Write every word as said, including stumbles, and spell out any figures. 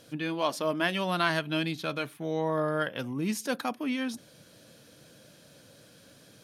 I'm doing well. So Emmanuel and I have known each other for at least a couple years.